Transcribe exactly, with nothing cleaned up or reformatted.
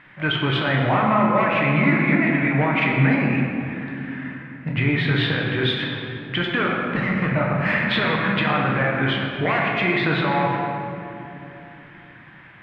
Judas was saying, why am I washing you? You need to be washing me. And Jesus said, just, just do it. You know? So John the Baptist washed Jesus off.